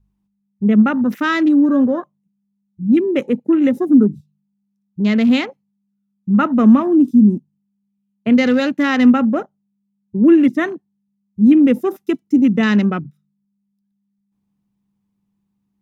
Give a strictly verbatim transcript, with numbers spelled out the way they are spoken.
nde Babba faandi wuro ngo yimɓe e kulle fof ndogi ñande heen Babba mawnikini e nder weltaare Babba wulli tan yimɓe fof keɓtini daane Babba